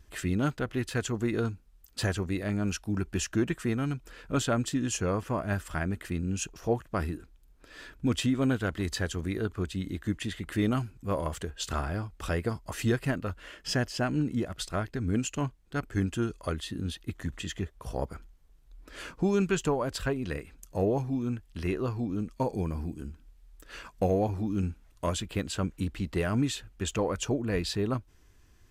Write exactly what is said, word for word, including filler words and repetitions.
kvinder, der blev tatoveret. Tatoveringerne skulle beskytte kvinderne og samtidig sørge for at fremme kvindens frugtbarhed. Motiverne, der blev tatoveret på de egyptiske kvinder, var ofte streger, prikker og firkanter, sat sammen i abstrakte mønstre, der pyntede oldtidens egyptiske kroppe. Huden består af tre lag: overhuden, læderhuden og underhuden. Overhuden, også kendt som epidermis, består af to lag celler.